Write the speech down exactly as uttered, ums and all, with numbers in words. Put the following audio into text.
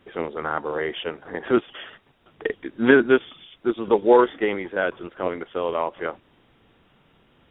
it was an aberration. It was this this is the worst game he's had since coming to Philadelphia.